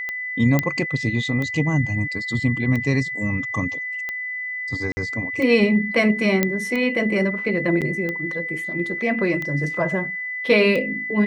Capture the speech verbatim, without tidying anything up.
Y no porque pues ellos son los que mandan, entonces tú simplemente eres un contratista. Entonces es como que, Sí, te entiendo, sí, te entiendo porque yo también he sido contratista mucho tiempo y entonces pasa que